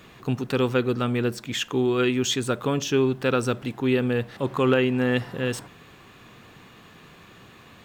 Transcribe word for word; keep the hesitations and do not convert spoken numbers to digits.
komputerowego dla mieleckich szkół już się zakończył. Teraz aplikujemy o kolejny